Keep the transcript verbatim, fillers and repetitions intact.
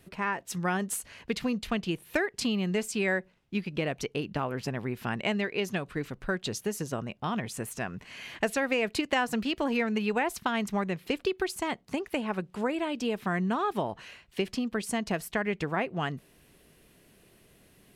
cats runts. Between twenty thirteen and this year, you could get up to eight dollars in a refund, and there is no proof of purchase. This is on the honor system. A survey of two thousand people here in the U S finds more than fifty percent think they have a great idea for a novel. fifteen percent have started to write one.